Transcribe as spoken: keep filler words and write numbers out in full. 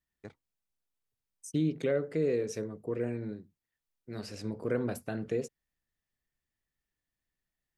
Sí, claro que se me ocurren, no sé, se me ocurren bastantes.